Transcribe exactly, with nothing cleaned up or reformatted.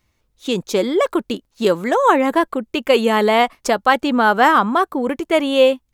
என் செல்லக்குட்டி, எவ்ளோ அழகா குட்டி கையால, சப்பாத்தி மாவ அம்மாக்கு உருட்டி தர்றியே...